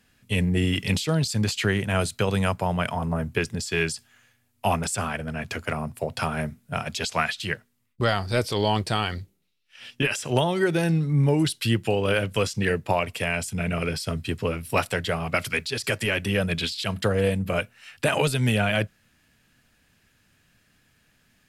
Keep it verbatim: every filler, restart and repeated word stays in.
in the insurance industry, and I was building up all my online businesses on the side. And then I took it on full time uh, just last year. Wow, that's a long time. Yes, longer than most people that have listened to your podcast. And I know that some people have left their job after they just got the idea and they just jumped right in. But that wasn't me. I, I